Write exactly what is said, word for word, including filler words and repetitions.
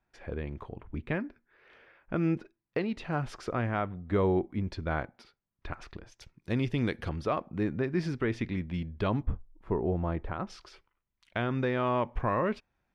heading called weekend. And any tasks I have go into that task list. Anything that comes up, they, they, this is basically the dump for all my tasks. And they are prioritized